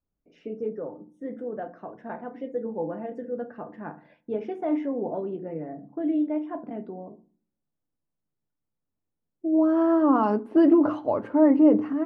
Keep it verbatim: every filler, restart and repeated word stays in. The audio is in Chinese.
是这种自助的烤串儿，它不是自助火锅，它是自助的烤串儿，也是三十五欧一个人，汇率应该差不太多。哇，自助烤串儿这也太